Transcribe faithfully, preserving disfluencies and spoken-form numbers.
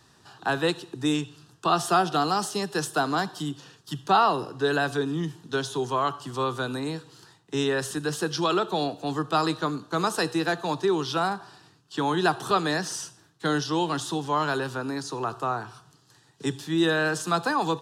avec des passages dans l'Ancien Testament qui, qui parlent de la venue d'un sauveur qui va venir. Et euh, c'est de cette joie-là qu'on, qu'on veut parler, comme, comment ça a été raconté aux gens qui ont eu la promesse qu'un jour, un sauveur allait venir sur la terre. Et puis, euh, ce matin, on va